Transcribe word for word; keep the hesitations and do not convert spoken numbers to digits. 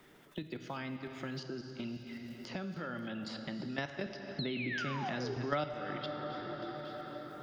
To define differences in temperament and method, they became as brothers.